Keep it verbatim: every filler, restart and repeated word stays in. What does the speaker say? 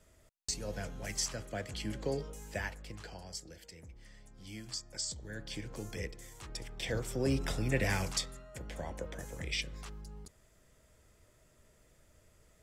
See all that white stuff by the cuticle? That can cause lifting. Use a square cuticle bit to carefully clean it out for proper preparation.